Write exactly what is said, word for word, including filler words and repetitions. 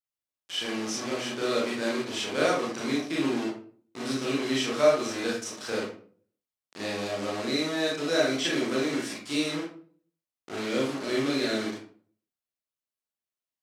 שהם מנסים כמה שיותר להביא את האמת לשווה, אבל תמיד כאילו, אם זה תלוי במישהו אחד, אז זה ילך קצת אחר. אבל אני, אתה יודע, אני כשאני עובד עם מפיקים, אני אוהב, אני אוהב להגיע,